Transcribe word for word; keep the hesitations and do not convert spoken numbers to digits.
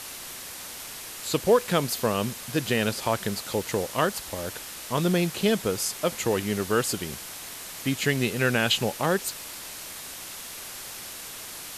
Support comes from the Janice Hawkins Cultural Arts Park on the main campus of Troy University, featuring the international arts